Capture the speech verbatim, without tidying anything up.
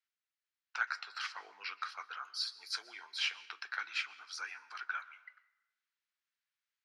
Tak to trwało może kwadrans. Nie całując się, dotykali się nawzajem wargami.